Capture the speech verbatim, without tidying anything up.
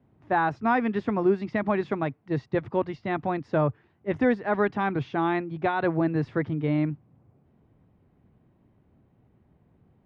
fast. Not even just from a losing standpoint, just from like just difficulty standpoint. So if there's ever a time to shine, you got to win this freaking game.